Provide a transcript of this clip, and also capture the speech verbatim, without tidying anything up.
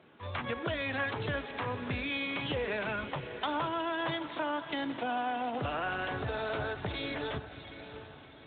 You made her just for me, yeah. I'm talking about my love.